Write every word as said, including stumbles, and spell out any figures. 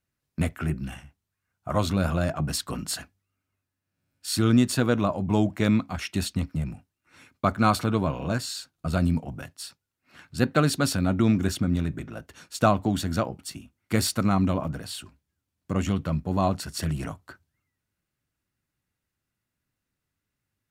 Neklidné, rozlehlé a bez konce. Silnice vedla obloukem až těsně k němu. Pak následoval les a za ním obec. Zeptali jsme se na dům, kde jsme měli bydlet. Stál kousek za obcí. Kestr nám dal adresu. Prožil tam po válce celý rok.